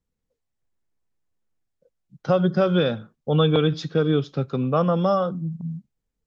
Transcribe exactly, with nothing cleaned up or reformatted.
Tabii tabii. Ona göre çıkarıyoruz takımdan ama